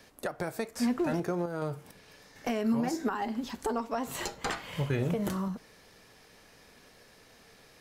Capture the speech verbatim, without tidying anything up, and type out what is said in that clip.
Ja, perfekt. Ja, gut. Dann können wir ja äh, Moment raus. mal, ich habe da noch was. Okay. Genau.